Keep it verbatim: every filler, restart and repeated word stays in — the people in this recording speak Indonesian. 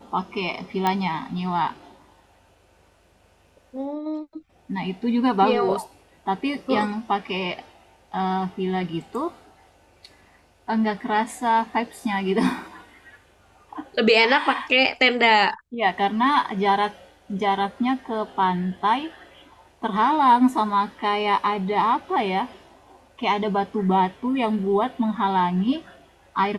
pakai villanya, nyewa. Hmm. Nah itu juga bagus. Nyewa. Tapi hmm. yang pakai uh, villa gitu nggak kerasa vibes-nya gitu. Lebih enak pakai tenda. Iya, karena jarak jaraknya ke pantai terhalang sama kayak ada apa ya? Kayak ada batu-batu yang buat menghalangi air